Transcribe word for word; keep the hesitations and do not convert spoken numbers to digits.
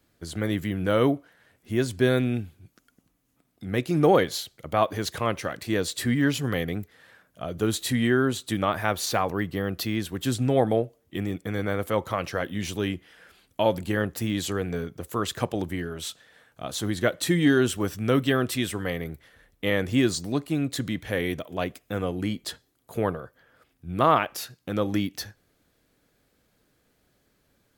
As many of you know, he has been making noise about his contract. He has two years remaining. Uh, those two years do not have salary guarantees, which is normal in, the, in an N F L contract. Usually all the guarantees are in the, the first couple of years. Uh, so he's got two years with no guarantees remaining, and he is looking to be paid like an elite corner, not an elite